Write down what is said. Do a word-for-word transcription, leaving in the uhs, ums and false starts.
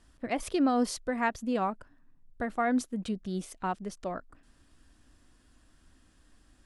For Eskimos, perhaps the auk performs the duties of the stork.